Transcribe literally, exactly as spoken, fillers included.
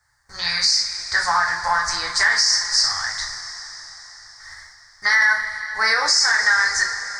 news divided by the adjacent side. Now, we also know that